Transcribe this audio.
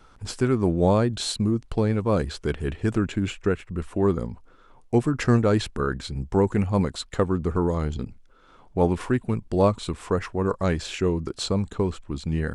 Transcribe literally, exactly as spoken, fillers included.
Instead of the wide, smooth plain of ice that had hitherto stretched before them, overturned icebergs and broken hummocks covered the horizon, while the frequent blocks of freshwater ice showed that some coast was near.